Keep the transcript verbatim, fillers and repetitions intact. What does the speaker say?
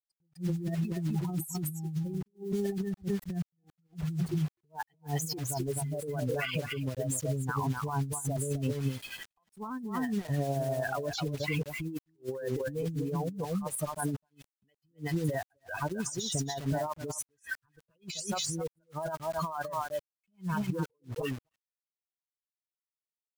Sur المزهر والواحد مراسلنا أنطوان السلامي. أنطوان أول شيء نرحب فيك ولبنان اليوم خاصة مدينة عروس الشمال طرابلس عم بتعيش صدمة غرق غارق كان عم يقول